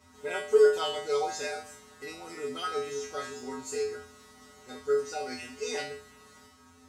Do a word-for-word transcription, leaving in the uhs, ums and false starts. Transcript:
We're going to have prayer time like we always have. Anyone who does not know Jesus Christ as Lord and Savior, we're going to pray for salvation. And